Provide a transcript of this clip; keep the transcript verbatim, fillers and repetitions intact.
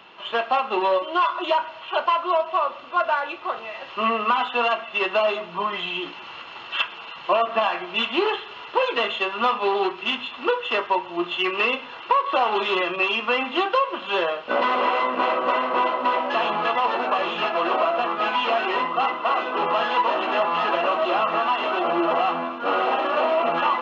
Przepadło. No, jak przepadło, to zgoda i koniec. Masz rację, daj buzi. O tak, widzisz? Pójdę się znowu upić, znów się pokłócimy, pocałujemy i będzie dobrze. Tańcował Kuba i jego luba, tak wywijali ucha, ha, Kuba nie bądź miał tyle robi, a ona jego luba.